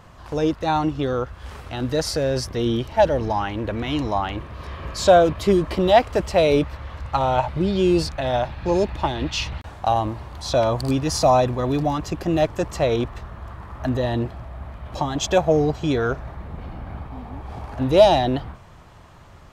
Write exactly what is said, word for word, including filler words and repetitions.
plate down here, and this is the header line, the main line. So to connect the tape, uh, we use a little punch. Um, so we decide where we want to connect the tape, and then punch the hole here, and then